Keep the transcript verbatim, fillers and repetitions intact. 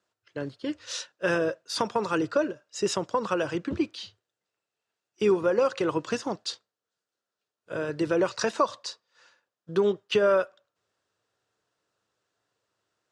je l'ai indiqué, euh, s'en prendre à l'école, c'est s'en prendre à la République et aux valeurs qu'elle représente, euh, des valeurs très fortes. Donc, euh,